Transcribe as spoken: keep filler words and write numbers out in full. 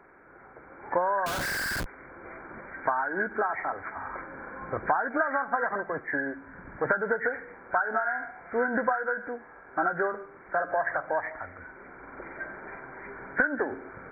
cos পাই plus alpha. তো পাই plus alpha যখন করছি কোথায় ঢুকেছে? পাই মানে two into pi by two মানে জোড়, তার কসটা কস থাকবে। কিন্তু